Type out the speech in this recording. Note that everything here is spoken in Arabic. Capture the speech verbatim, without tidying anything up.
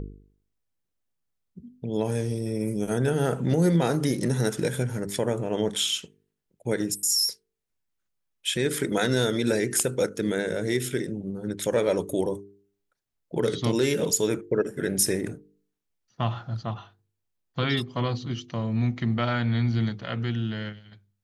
والله يعني أنا مهم عندي إن إحنا في الآخر هنتفرج على ماتش كويس. مش هيفرق معانا مين اللي هيكسب قد ما هيفرق إن هنتفرج على كورة كورة بالظبط. إيطالية قصاد الكورة الفرنسية. صح صح. طيب خلاص قشطة، ممكن بقى ننزل نتقابل